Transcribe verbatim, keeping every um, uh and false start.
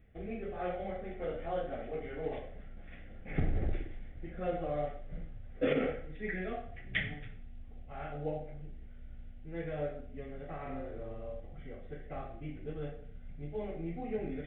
We need to buy one more thing for the pallet jack, one Genoa. Because, uh, you see这个？啊，我那个有那个大的那个不是有 six thousand 粒子，对不对？你不能你不用你的